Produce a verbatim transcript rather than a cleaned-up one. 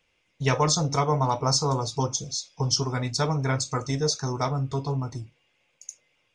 Llavors entràvem a la plaça de les Botxes, on s'organitzaven grans partides que duraven tot el matí.